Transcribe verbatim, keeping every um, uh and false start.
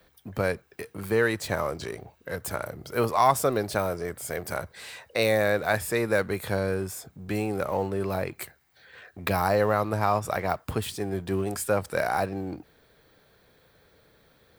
but eh, very challenging at times. It was awesome and challenging at the same time. And I say that because being the only like guy around the house, I got pushed into doing stuff that I didn't